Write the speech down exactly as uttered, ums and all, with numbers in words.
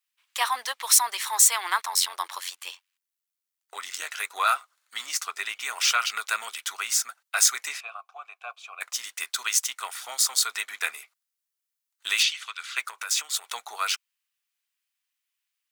quarante-deux pour cent des Français ont l'intention d'en profiter. Olivia Grégoire, ministre déléguée en charge notamment du tourisme, a souhaité faire un point d'étape sur l'activité touristique en France en ce début d'année. Les chiffres de fréquentation sont encourageants.